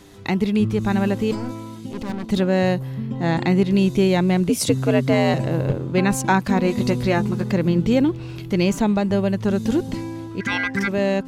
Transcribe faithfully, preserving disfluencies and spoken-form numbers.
ඇඳිරි නීතිය පනවලා තියෙනවා. ඊට අමතරව ඇඳිරි නීතියේ යම් යම් දිස්ත්‍රික් වලට වෙනස් ආකාරයකට ක්‍රියාත්මක කරමින් තියෙනවා. ඉතින් ඒ සම්බන්ධව වන තොරතුරුත් ඊට අමතරව